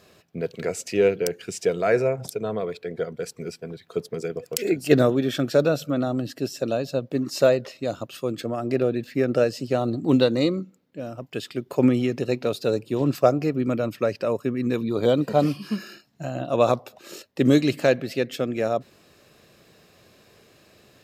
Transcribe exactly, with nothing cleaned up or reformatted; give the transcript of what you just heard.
netten Gast hier, der Christian Leiser ist der Name, aber ich denke, am besten ist, wenn du dich kurz mal selber vorstellst. Genau, wie du schon gesagt hast, mein Name ist Christian Leiser, bin seit, ja, habe es vorhin schon mal angedeutet, vierunddreißig Jahren im Unternehmen. Ja, habe das Glück, komme hier direkt aus der Region Franke, wie man dann vielleicht auch im Interview hören kann, äh, aber habe die Möglichkeit bis jetzt schon gehabt,